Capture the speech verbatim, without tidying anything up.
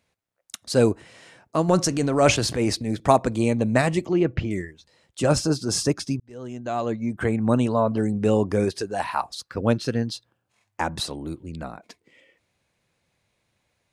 So um, once again, the Russia space news propaganda magically appears just as the sixty billion dollars Ukraine money laundering bill goes to the House. Coincidence? Absolutely not.